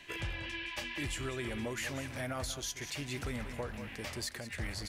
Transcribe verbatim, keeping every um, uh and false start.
It's really emotionally and also strategically important that this country is